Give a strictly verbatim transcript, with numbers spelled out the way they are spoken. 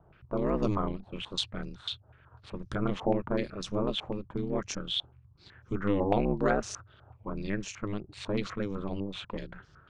There were other moments of suspense for the pianoforte as well as for the two watchers, who drew a long breath when the instrument safely was on the skid.